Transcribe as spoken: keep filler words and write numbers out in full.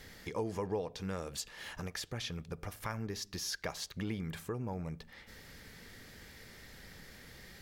The overwrought nerves, an expression of the profoundest disgust gleamed for a moment